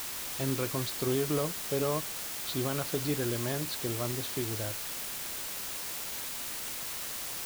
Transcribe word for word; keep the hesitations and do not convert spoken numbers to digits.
en reconstruir-lo, però s'hi van afegir elements que el van desfigurar.